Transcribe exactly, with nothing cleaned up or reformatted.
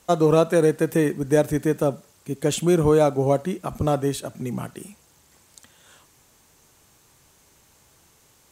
दोहराते रहते थे विद्यार्थी थे तब कि कश्मीर हो या गुवाहाटी, अपना देश अपनी माटी।